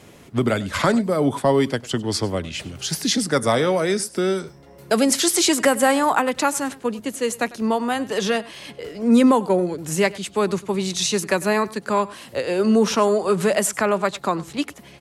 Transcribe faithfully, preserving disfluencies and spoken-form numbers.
wybrali hańbę, a uchwałę i tak przegłosowaliśmy. Wszyscy się zgadzają, a jest... Y- No więc wszyscy się zgadzają, ale czasem w polityce jest taki moment, że nie mogą z jakichś powodów powiedzieć, że się zgadzają, tylko y- muszą wyeskalować konflikt.